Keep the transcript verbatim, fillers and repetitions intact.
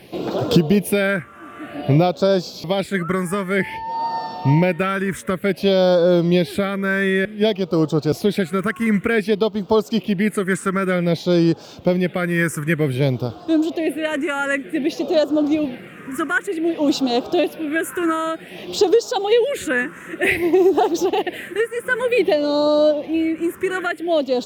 Kibice na cześć waszych brązowych medali w sztafecie mieszanej. Jakie to uczucie? Słyszeć na takiej imprezie doping polskich kibiców, jeszcze medal na szyi. Pewnie pani jest w niebo wzięta. Wiem, że to jest radio, ale gdybyście teraz mogli zobaczyć mój uśmiech, to jest po prostu, no, przewyższa moje uszy. Także to jest niesamowite, no, i inspirować młodzież.